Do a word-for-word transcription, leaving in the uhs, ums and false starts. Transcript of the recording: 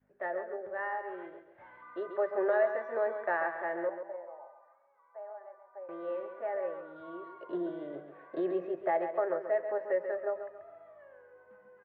visitar un lugar y, y pues uno a veces no encaja, ¿no? Pero, pero la experiencia de ir y, y visitar y conocer, pues eso es lo que